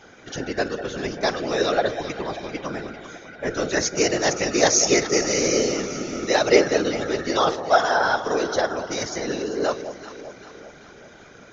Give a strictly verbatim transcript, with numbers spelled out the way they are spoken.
ochenta y tantos pesos mexicanos, nueve dólares, poquito más, poquito menos. Entonces tienen hasta el día siete de, de abril del dos mil veintidós para aprovechar lo que es el, la,